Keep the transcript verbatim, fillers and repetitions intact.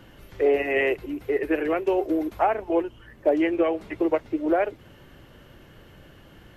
eh, y, eh, derribando un árbol, cayendo a un vehículo particular.